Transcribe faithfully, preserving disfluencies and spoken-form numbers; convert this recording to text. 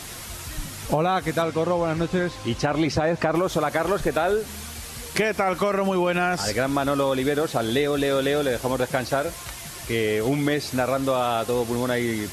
Hola, ¿qué tal, Corro? Buenas noches. Y Charly Sáez, Carlos. Hola, Carlos, ¿qué tal? ¿Qué tal, Corro? Muy buenas. Al gran Manolo Oliveros, al Leo, Leo, Leo, le dejamos descansar, que un mes narrando a todo pulmón ahí